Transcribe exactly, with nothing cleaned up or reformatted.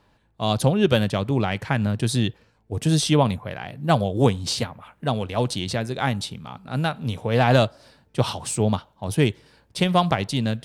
呃，从日本的角度来看呢，就是我就是希望你回来，让我问一下嘛，让我了解一下这个案情嘛。啊、那你回来了就好说嘛。好，所以千方百计呢，